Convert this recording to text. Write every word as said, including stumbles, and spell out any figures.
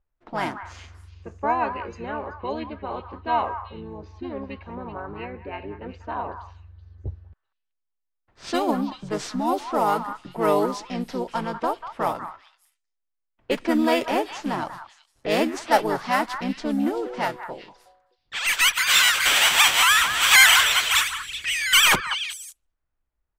Plants. The frog is now a fully developed adult and will soon become a mommy or daddy themselves. Soon, the small frog grows into an adult frog. It can lay eggs now, eggs that will hatch into new tadpoles.